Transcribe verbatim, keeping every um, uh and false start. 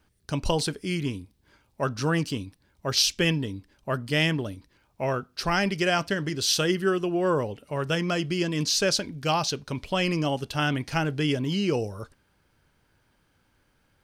compulsive eating or drinking or spending or gambling or trying to get out there and be the savior of the world, or they may be an incessant gossip, complaining all the time and kind of be an Eeyore.